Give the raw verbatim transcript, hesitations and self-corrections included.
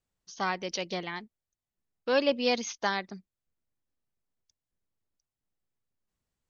sadece gelen. Böyle bir yer isterdim.